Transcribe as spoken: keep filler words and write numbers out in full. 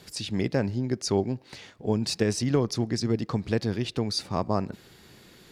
fünfzig Metern hingezogen und der Silozug ist über die komplette Richtungsfahrbahn